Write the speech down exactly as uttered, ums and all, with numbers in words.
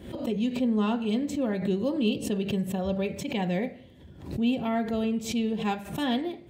that you can log into our Google Meet so we can celebrate together. We are going to have fun